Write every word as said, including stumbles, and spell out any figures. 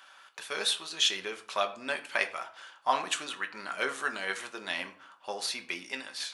The first was a sheet of club notepaper, on which was written over and over the name Halsey B. Innes.